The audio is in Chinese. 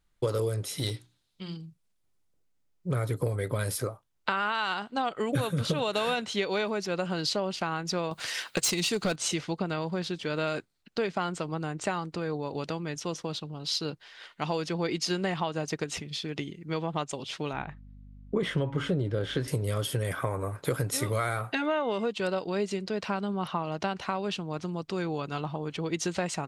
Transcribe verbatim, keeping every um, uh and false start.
我的问题，嗯。那就跟我没关系了。啊，那如果不是我的问题，我也会觉得很受伤，就呃情绪可起伏，可能会是觉得对方怎么能这样对我，我都没做错什么事，然后我就会一直内耗在这个情绪里，没有办法走出来。为什么不是你的事情你要去内耗呢？就很因为奇怪啊。因为我会觉得我已经对他那么好了，但他为什么这么对我呢？然后我就会一直在想